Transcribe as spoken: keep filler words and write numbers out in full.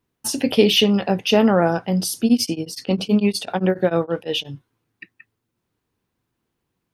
Classification of genera and species continues to undergo revision.